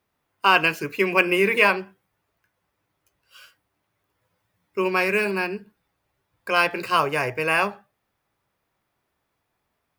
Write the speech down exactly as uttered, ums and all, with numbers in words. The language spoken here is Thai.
อ่านหนังสือพิมพ์วันนี้หรือยังรู้ไหมเรื่องนั้นกลายเป็นข่าวใหญ่ไปแล้ว